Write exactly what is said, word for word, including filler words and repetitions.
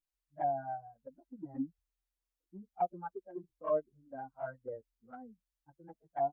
the, the document is automatically stored in the hard disk drive. At the next isa,